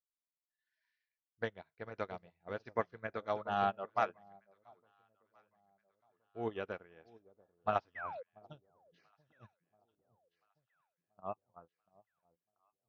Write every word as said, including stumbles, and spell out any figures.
Venga, ¿qué me toca a mí? A ver si por fin me toca una normal. Uy, ya te ríes. Mala señal. No, mal.